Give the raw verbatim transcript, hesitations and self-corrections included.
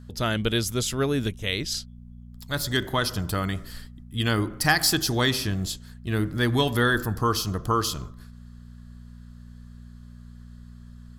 time, but is this really the case? That's a good question, Tony. You know, tax situations, you know, they will vary from person to person.